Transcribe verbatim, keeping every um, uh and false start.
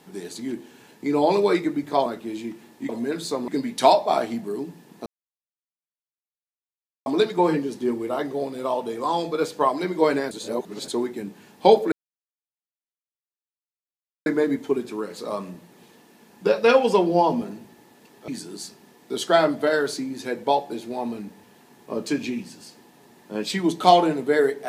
this. You, you know, only way you can be called like is you, you can someone can be taught by a Hebrew. Um, let me go ahead and just deal with it. I can go on it all day long, but that's the problem. Let me go ahead and answer this so we can hopefully maybe put it to rest. Um, th there was a woman, Jesus, the scribes and Pharisees had brought this woman uh, to Jesus. And she was caught in a very